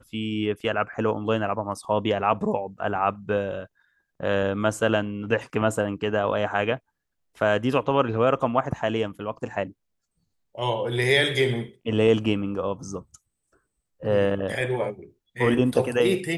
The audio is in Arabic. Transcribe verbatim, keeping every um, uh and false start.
في في العاب حلوه اونلاين العبها مع اصحابي، العاب رعب، العاب آه، آه، مثلا ضحك مثلا كده او اي حاجه. فدي تعتبر الهوايه رقم واحد حاليا في الوقت الحالي. اه، اللي هي الجيمنج. اللي هي الجيمنج، اه بالظبط. مم، آه، حلو قوي. قول لي انت طب كده ايه ايه.